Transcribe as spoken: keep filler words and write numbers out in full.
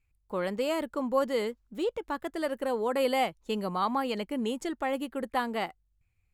குழந்தையா இருக்கும்போது வீட்டு பக்கத்துல இருக்கிற ஓடையில எங்க மாமா எனக்கு நீச்சல் பழகி கொடுத்தாங்க.